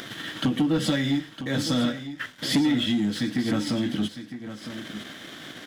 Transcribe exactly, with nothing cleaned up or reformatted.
Então toda essa, essa sinergia, essa integração entre os